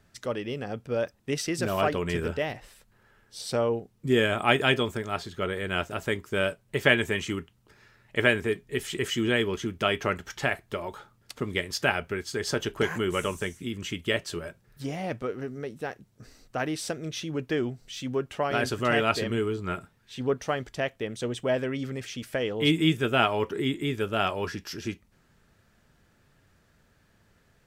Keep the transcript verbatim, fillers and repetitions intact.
got it in her, but this is a no, fight to either. the death. So yeah, I, I don't think Lassie's got it in her. I think that if anything, she would, if anything, if she, if she was able, she would die trying to protect Dog from getting stabbed. But it's, it's such a quick That's... move. I don't think even she'd get to it. Yeah, but that that is something she would do. She would try. That's and protect a very Lassie him. move, isn't it? She would try and protect him. So it's whether even if she fails, e- either that or e- either that or she she.